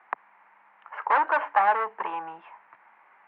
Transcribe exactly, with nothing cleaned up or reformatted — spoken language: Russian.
Сколько в старые премий?